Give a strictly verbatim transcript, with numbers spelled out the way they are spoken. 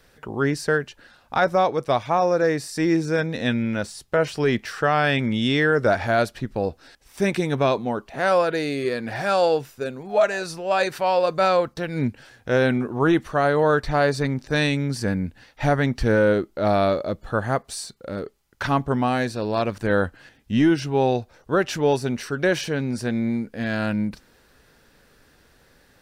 research. I thought with the holiday season, in an especially trying year that has people thinking about mortality and health and what is life all about, and and reprioritizing things and having to uh, uh, perhaps uh, compromise a lot of their usual rituals and traditions and and